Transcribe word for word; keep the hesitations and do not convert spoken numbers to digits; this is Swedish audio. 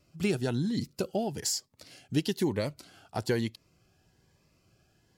blev jag lite avis. Vilket gjorde att jag gick